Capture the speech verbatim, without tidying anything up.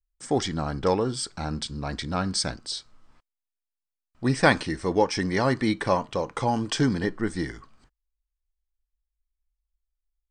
forty-nine dollars and ninety-nine cents. We thank you for watching the I B cart dot com two minute review.